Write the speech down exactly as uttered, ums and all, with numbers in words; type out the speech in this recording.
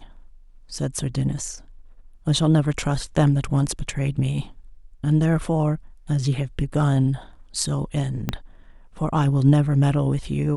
said Sir Dinas. "I shall never trust them that once betrayed me, and therefore, as ye have begun, so end, for I will never meddle with you